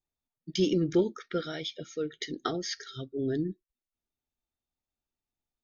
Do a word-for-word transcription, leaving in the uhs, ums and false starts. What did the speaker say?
Die im Burgbereich erfolgten Ausgrabungen